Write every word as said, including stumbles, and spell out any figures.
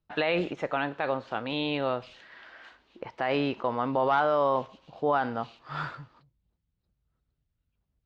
Play y se conecta con sus amigos y está ahí como embobado jugando.